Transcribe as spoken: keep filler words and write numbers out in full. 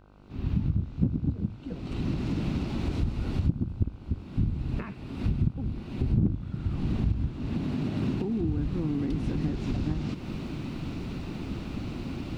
Oh, everyone raised their heads like that.